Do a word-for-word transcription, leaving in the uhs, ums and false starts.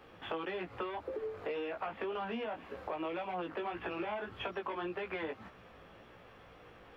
sobre esto. Eh, hace unos días, cuando hablamos del tema del celular, yo te comenté que